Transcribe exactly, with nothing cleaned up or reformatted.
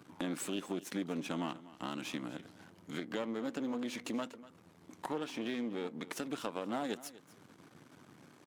הם הפריחו אצלי בנשמה, האנשים האלה. וגם באמת אני מרגיש שכמעט כל השירים, וקצת בכוונה, יצ...